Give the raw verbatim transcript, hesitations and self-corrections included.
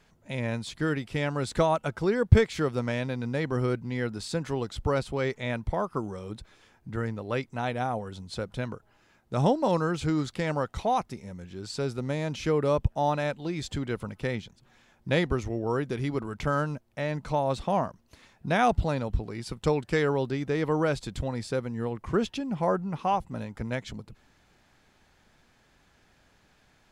And security cameras caught a clear picture of the man in the neighborhood near the Central Expressway and Parker Roads during the late night hours in September. The homeowners whose camera caught the images says the man showed up on at least two different occasions. Neighbors were worried that he would return and cause harm. Now Plano police have told K R L D they have arrested twenty-seven-year-old Christian Harden Hoffman in connection with the